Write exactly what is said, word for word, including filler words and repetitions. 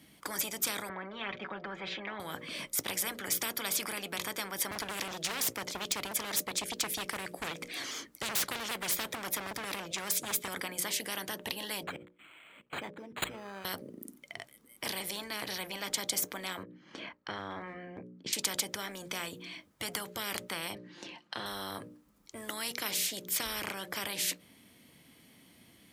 Constituția României, articolul douăzeci și nouă. Spre exemplu, statul asigură libertatea învățământului religios potrivit cerințelor specifice fiecărui cult. În școlile de stat, învățământul religios este organizat și garantat prin lege. Și atunci revin, revin la ceea ce spuneam um, și ceea ce tu aminteai. Pe de o parte, uh, noi ca și țară care își